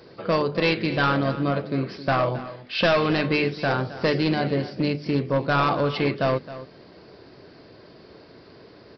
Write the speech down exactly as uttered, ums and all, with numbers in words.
Ko u tretji dan od mrtvih vstal, šel v nebesa, sedi na desnici Boga Očeta.